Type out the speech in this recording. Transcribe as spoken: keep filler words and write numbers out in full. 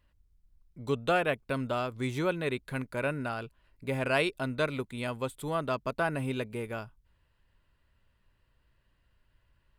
ਗੁੱਦਾ rectum ਦਾ visual ਨਿਰੀਖਣ ਕਰਨ ਨਾਲ ਗਹਿਰਾਈ ਅੰਦਰ ਲੁਕੀਆਂ ਵਸਤੂਆਂ ਦਾ ਪਤਾ ਨਹੀਂ ਲੱਗੇਗਾ।